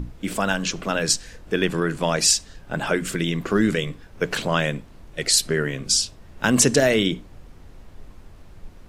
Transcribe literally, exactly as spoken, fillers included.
Financial planners deliver advice and hopefully improving the client experience. And today,